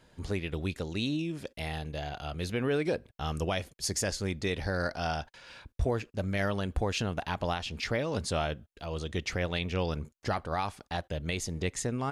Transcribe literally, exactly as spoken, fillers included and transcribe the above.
completed a week of leave, and uh, um, it's been really good. Um, the wife successfully did her uh, por- the Maryland portion of the Appalachian Trail, and so I, I was a good trail angel and dropped her off at the Mason-Dixon line.